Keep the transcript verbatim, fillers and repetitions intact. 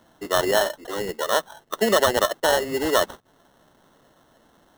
ဒီကာရီကဒီလိုမျိုးပေါ့နော်အခုနောက်ပိုင်းကျတော့အတန်အရေးလေးက